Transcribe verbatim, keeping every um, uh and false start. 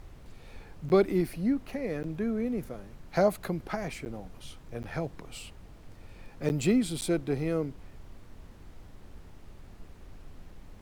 But if you can do anything, have compassion on us and help us. And Jesus said to him,